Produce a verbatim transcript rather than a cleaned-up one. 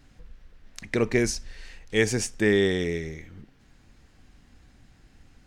Creo que es, es este...